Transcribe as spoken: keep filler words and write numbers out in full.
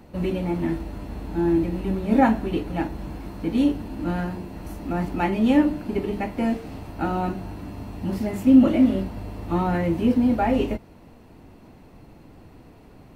bila nanah. Uh, dia boleh menyerang kulit pula. Jadi uh, maknanya kita boleh kata uh, musnah selimut lah ni. Uh, dia sebenarnya baik.